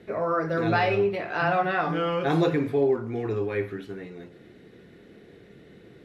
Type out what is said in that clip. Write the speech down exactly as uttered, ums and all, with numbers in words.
Or they're made, know. I don't know. No, I'm looking forward more to the wafers than anything.